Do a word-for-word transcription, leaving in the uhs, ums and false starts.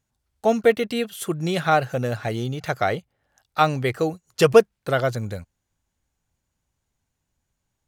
Competitive सुतनि हार होनो हायैनि थाखाय आं बेखौ जोबोद रागा जोंदों!